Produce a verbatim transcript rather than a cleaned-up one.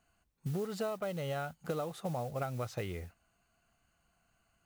बुरजा बायनाया गोलाव समाव रां बासायो।